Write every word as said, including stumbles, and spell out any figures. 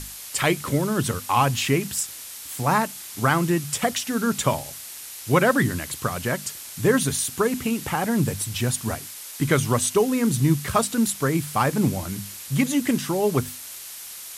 Tight corners or odd shapes? Flat, rounded, textured, or tall? Whatever your next project, there's a spray paint pattern that's just right. Because Rust-Oleum's new Custom Spray five in one gives you control with